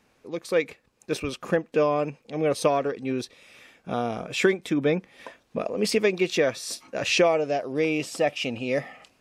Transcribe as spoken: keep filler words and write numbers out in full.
It looks like this was crimped on. I'm going to solder it and use uh, shrink tubing. But let me see if I can get you a, a shot of that raised section here.